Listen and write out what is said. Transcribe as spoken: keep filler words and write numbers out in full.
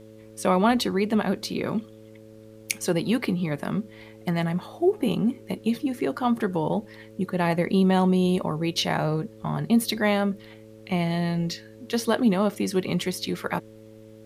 So I wanted to read them out to you so that you can hear them. And then I'm hoping that if you feel comfortable, you could either email me or reach out on Instagram and just let me know if these would interest you for up.